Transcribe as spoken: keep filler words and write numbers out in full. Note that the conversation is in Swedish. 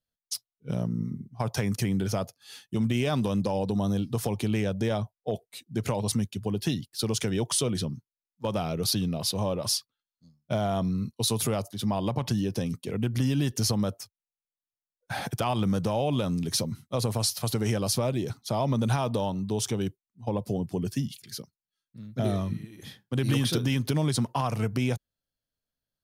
um, har tänkt kring det så att jo, men det är ändå en dag då, man är, då folk är lediga och det pratas mycket politik. Så då ska vi också liksom vara där och synas och höras. Um, och så tror jag att liksom alla partier tänker. Och det blir lite som ett ett Almedalen liksom. Alltså fast, fast över hela Sverige. Så ja, men den här dagen då ska vi hålla på med politik liksom. Mm. Men det, um, men det blir det inte, det är inte någon liksom arbete